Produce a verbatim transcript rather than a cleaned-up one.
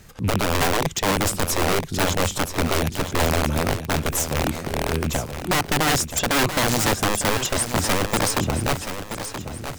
budowlanych czy inwestycyjnych, w zależności od tego, jaki plan mają wobec swoich działań. Natomiast przetargowy zachęcał wszystkich zainteresowanych